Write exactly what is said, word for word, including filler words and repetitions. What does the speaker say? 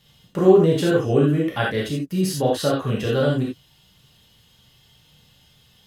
pro nature whole वीट आट्याचीं तीस बॉक्सां खंयच्या दरान विक